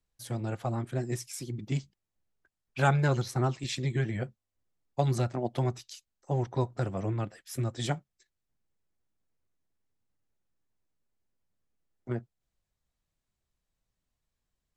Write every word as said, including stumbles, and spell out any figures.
animasyonları falan filan eskisi gibi değil. RAM ne alırsan al işini görüyor. Onun zaten otomatik overclockları var. Onları da hepsini atacağım. Evet.